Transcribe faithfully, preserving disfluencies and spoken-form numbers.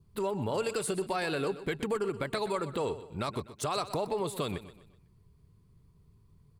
ప్రభుత్వం మౌలిక సదుపాయాలలో పెట్టుబడులు పెట్టకపోవడంతో నాకు చాలా కోపం వస్తోంది.